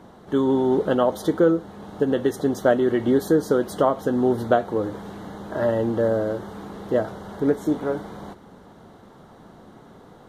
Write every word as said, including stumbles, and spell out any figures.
to an obstacle, then the distance value reduces, so it stops and moves backward. And uh, yeah, so let's see it run.